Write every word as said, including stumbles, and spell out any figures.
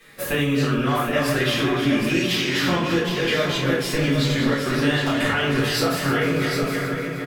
Things are not as they should be. Each trumpet judgment seems to represent a kind of suffering.